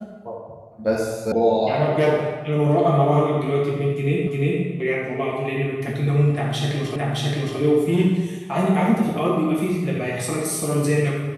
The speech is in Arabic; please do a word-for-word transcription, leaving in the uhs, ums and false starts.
بس يعني هو بجد، انا مرة انا مراهنك دلوقتي ب مية جنيه جنيه بجد والله العظيم، لان الكرتون ده ممتع بشكل مش طبيعي بشكل مش طبيعي. وفيه عارف عارف انت في اوقات بيبقى فيه لما يحصل لك استثارة ذهنك